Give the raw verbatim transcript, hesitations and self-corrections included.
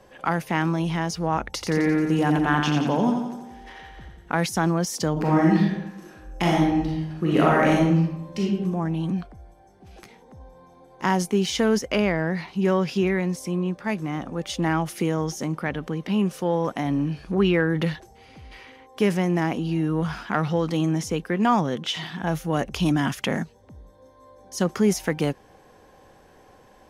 Our family has walked through the unimaginable. Our son was stillborn, and we are in deep mourning. As these shows air, you'll hear and see me pregnant, which now feels incredibly painful and weird, given that you are holding the sacred knowledge of what came after. So please forgive